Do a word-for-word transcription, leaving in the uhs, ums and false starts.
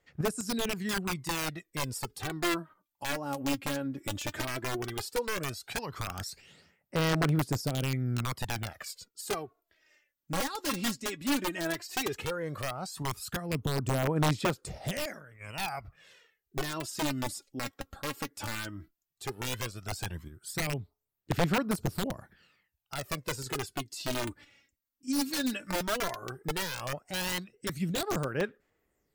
This is an interview we did in September, All Out Weekend in Chicago, when he was still known as Killer Kross, and when he was deciding what to do next. So, now that he's debuted in N X T as Karrion Kross with Scarlett Bordeaux, and he's just tearing it up, now seems like the perfect time to revisit this interview. So, if you've heard this before, I think this is going to speak to you even more now, and if you've never heard it,